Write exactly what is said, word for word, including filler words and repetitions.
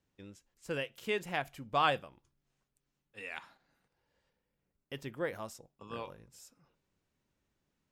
so that kids have to buy them. Yeah. It's a great hustle. Although, really. It's...